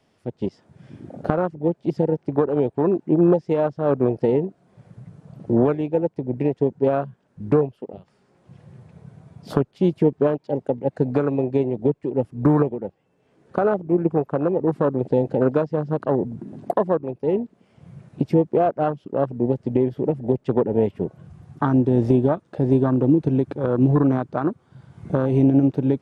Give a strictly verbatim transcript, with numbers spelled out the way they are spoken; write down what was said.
fachiisa. Kanaaf gochi isarratti godhame kun dhimma siyaasaa odoo hin ta'in waliigalatti guddina Itoophiyaa doomsuudhaaf sochii Itoophiyaan calqabde akka galma hin geenye gochuudhaaf duula godhame. Kanaaf duulli kun kan nama dhuunfaa odoo hin ta'in kan ergaa siyaasaa qabu qofa odoo hin ta'in Itoophiyaa dhaamsuudhaaf duubatti deebisuudhaaf gocha godhame jechuudha. አንድ ዜጋ ከዜጋም ደግሞ ትልቅ ምሁር ነው ያጣ ነው። ይሄንንም ትልቅ